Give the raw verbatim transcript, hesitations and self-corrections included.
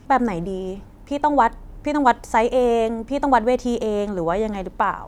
แบบไหนดีพี่ต้องวัดพี่ต้องวัดไซส์เองพี่ต้องวัดเวทีเองหรือว่ายังไงหรือเปล่า